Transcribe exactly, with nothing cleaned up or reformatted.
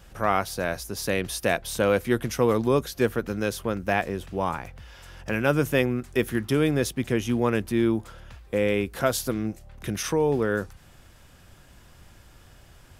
process, the same steps. So if your controller looks different than this one, that is why. And another thing, if you're doing this because you want to do a custom controller,